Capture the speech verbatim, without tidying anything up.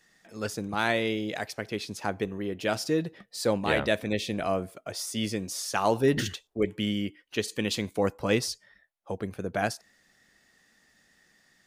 Listen, my expectations have been readjusted. So my yeah. definition of a season salvaged would be just finishing fourth place, hoping for the best.